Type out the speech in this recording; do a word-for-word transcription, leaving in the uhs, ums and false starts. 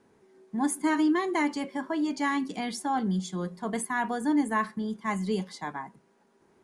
مستقیما در جبهه‌های جنگ ارسال میشد تا به سربازان زخمی تزریق شود.